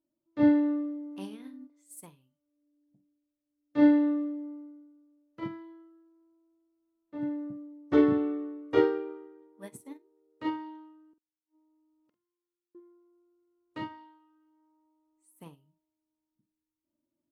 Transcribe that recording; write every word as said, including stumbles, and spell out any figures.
and sing. Listen. Sing.